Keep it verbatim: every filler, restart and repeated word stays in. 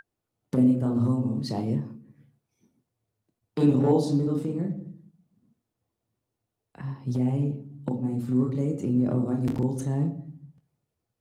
Ben ik dan homo, zei je? Een roze middelvinger? Uh, jij op mijn vloerkleed in je oranje kooltrui?